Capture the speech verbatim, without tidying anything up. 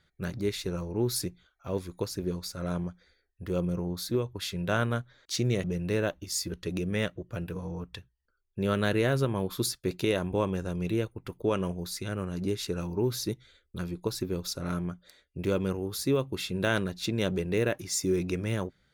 na jeshi la Urusi au vikosi vya usalama ndio wameruhusiwa kushindana chini ya bendera isiyotegemea upande wowote. Ni wanariadha mahususi pekee ambao wamedhamiria kutokuwa na uhusiano na jeshi la Urusi na vikosi vya usalama ndio wameruhusiwa kushindana chini ya bendera isiyoegemea.